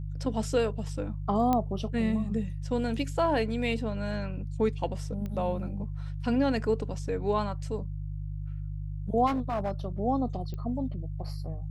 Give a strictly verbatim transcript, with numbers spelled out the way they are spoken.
저 봤어요, 봤어요. 아 네 보셨구나. 네. 저는 픽사 애니메이션은 거의 다 봤어요, 나오는 거. 음. 작년에 그것도 봤어요. 모아나 투. 모아나 맞죠. 모아나도 아직 한 번도 못 봤어요.